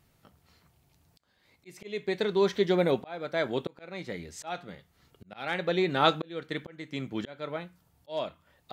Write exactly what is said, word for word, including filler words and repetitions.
इसके लिए पितृदोष के जो मैंने उपाय बताए वो तो करना ही चाहिए। साथ में नारायण बलि, नाग बलि और त्रिपंडी तीन पूजा करवाएं और